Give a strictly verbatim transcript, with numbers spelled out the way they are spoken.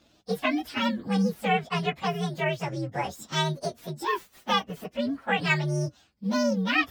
is from the time when he served under President George W. Bush, and it suggests that the Supreme Court nominee may not